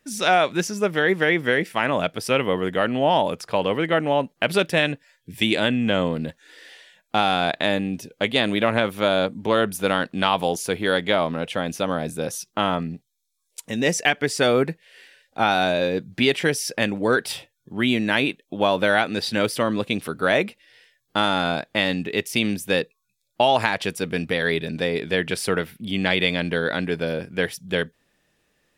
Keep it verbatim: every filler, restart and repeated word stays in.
Uh, this is the very, very, very final episode of Over the Garden Wall. It's called Over the Garden Wall, episode ten, The Unknown. Uh, and again, we don't have uh, blurbs that aren't novels, so here I go. I'm going to try and summarize this. Um, in this episode, uh, Beatrice and Wirt reunite while they're out in the snowstorm looking for Greg. Uh, and it seems that all hatchets have been buried, and they they're just sort of uniting under under the their their